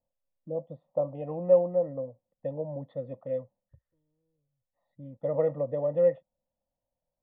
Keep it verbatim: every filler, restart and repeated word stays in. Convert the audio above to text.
No, pues también una, una no. Tengo muchas, yo creo. Sí, pero por ejemplo, The One Direction.